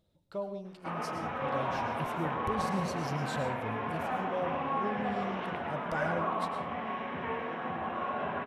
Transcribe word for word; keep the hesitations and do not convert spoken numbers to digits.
going into liquidation, if your business is insolvent, if you are worrying about